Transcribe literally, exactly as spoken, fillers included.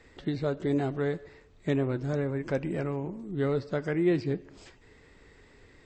સાચવીને આપણે એને વધારે કરી એનો વ્યવસ્થા કરીએ છીએ.